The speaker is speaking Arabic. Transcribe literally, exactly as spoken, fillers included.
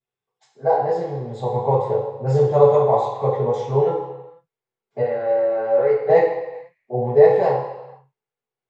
لا لازم صفقات فعلا، لازم ثلاث اربع صفقات لبرشلونه. آه رايت باك ومدافع